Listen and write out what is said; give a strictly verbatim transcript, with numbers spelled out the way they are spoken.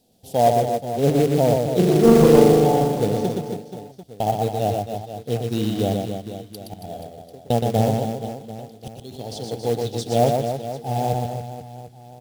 Father, whatever you call it, in the real place, Father, uh, in the uh, no, no, no, Luke also records it as well. Um,